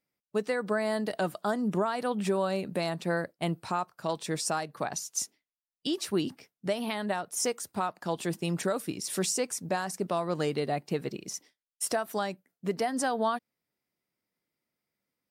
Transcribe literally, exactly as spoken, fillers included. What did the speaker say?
with their brand of unbridled joy, banter, and pop culture side quests. Each week, they hand out six pop culture-themed trophies for six basketball-related activities. Stuff like the Denzel Washington